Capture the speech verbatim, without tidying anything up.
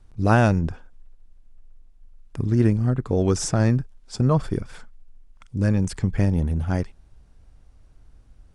Land. The leading article was signed Zinoviev, Lenin's companion in hiding.